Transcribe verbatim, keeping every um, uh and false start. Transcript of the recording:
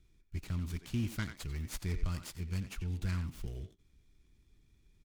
becomes a key factor in Steerpike's eventual downfall.